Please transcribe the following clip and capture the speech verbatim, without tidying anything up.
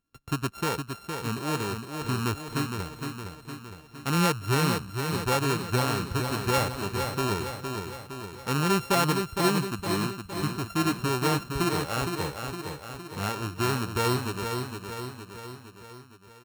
to the pit in order to mistreat him. And he had James, the brother of John, put to death with a sword. And when he saw that it pleased the Jews, he proceeded to arrest Peter also. Now it was during the days of the